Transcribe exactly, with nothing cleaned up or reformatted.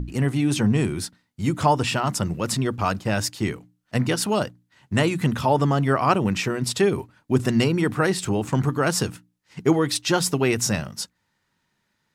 Interviews or news, you call the shots on what's in your podcast queue. And guess what? Now you can call them on your auto insurance too, with the Name Your Price tool from Progressive. It works just the way it sounds.